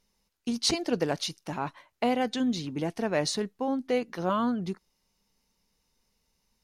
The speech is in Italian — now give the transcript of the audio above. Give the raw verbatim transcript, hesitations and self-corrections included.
Il centro della città è raggiungibile attraverso il ponte Grand Duc.